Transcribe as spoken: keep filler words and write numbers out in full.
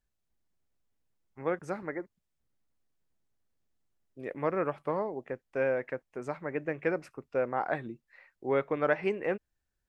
بقولك زحمة جدا. مرة رحتها وكانت كانت زحمة جدا كده، بس كنت مع أهلي. وكنا رايحين امتى؟